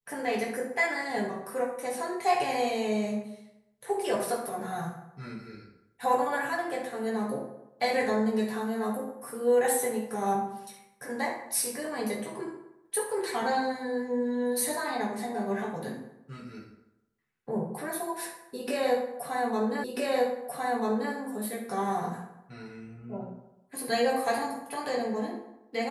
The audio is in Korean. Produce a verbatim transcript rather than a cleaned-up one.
근데 이제 그때는 막 그렇게 선택에 폭이 없었잖아. 음, 음, 결혼을 하는 게 당연하고, 애를 낳는 게 당연하고, 그랬으니까. 근데 지금은 이제 조금, 조금 다른 세상이라고 생각을 하거든. 음, 음. 어, 그래서 이게 과연 맞는, 이게 과연 맞는 것일까? 어. 음. 그래서 내가 가장 걱정되는 거는